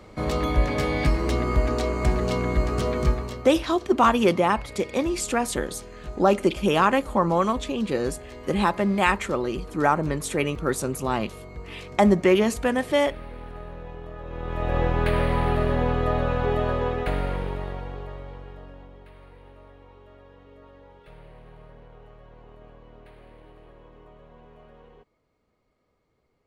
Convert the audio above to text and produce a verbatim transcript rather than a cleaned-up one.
They help the body adapt to any stressors, like the chaotic hormonal changes that happen naturally throughout a menstruating person's life. And the biggest benefit?